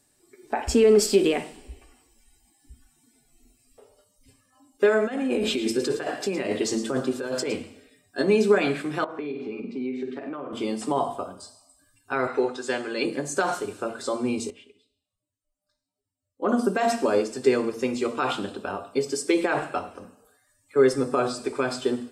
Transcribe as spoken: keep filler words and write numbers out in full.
Back to you in the studio. There are many issues that affect teenagers in twenty thirteen, and these range from healthy eating to use of technology and smartphones. Our reporters Emily and Stasi focus on these issues. One of the best ways to deal with things you're passionate about is to speak out about them. Charisma poses the question,